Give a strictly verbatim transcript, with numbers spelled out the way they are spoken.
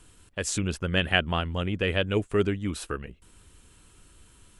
As soon as the men had my money, they had no further use for me.